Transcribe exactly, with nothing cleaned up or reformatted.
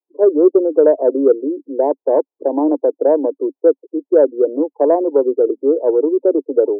ಯೋಜನೆಗಳ ಅಡಿಯಲ್ಲಿ ಲ್ಯಾಪ್ಟಾಪ್, ಪ್ರಮಾಣ ಪತ್ರ ಮತ್ತು ಚೆಕ್ ಇತ್ಯಾದಿಯನ್ನು ಫಲಾನುಭವಿಗಳಿಗೆ ಅವರು ವಿತರಿಸಿದರು.